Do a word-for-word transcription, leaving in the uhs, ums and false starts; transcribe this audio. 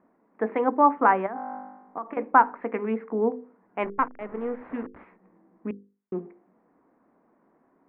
the Singapore Flyer, Orchid Park Secondary School, and Park Avenue Suites.